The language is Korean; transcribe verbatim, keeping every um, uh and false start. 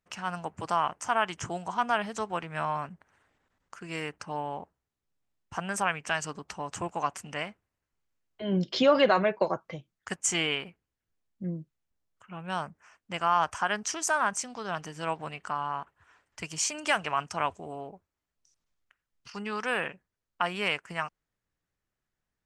이렇게 하는 것보다 차라리 좋은 거 하나를 해줘 버리면 그게 더 받는 사람 입장에서도 더 좋을 것 같은데. 음, 기억에 남을 것 같아. 그치? 음, 그러면 내가 다른 출산한 친구들한테 들어보니까 되게 신기한 게 많더라고. 분유를 아예 그냥